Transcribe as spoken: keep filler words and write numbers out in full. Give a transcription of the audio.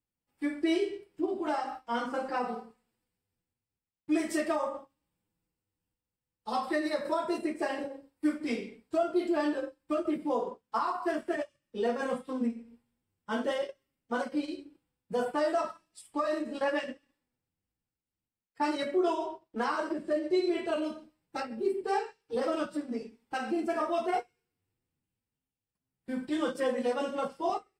Fifty two కూడా answer కాదు. Please checkout. Option A forty six and fifty, twenty two and twenty four of చేస్తే eleven వస్తుంది. అంటే మనకి the side of square is eleven. కానీ ఎప్పుడు నాలుగు సెంటీమీటర్లు తగ్గిస్తే లెవెన్ వచ్చింది, తగ్గించకపోతే ఫిఫ్టీన్ వచ్చేది. Eleven plus four